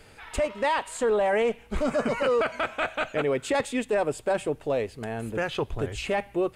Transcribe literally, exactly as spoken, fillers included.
Take that, Sir Larry. Anyway, checks used to have a special place, man. Special the, place. The checkbook